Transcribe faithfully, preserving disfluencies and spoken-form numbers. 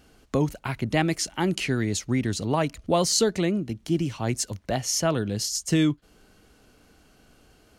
both academics and curious readers alike, while circling the giddy heights of bestseller lists too.